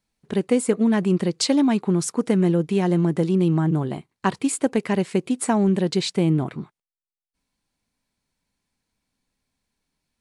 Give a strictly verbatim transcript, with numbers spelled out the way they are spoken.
Preteze una dintre cele mai cunoscute melodii ale Mădălinei Manole, artistă pe care fetița o îndrăgește enorm.